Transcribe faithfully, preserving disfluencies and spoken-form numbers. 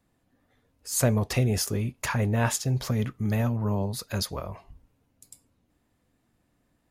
Simultaneously, Kai Naston played male roles as well.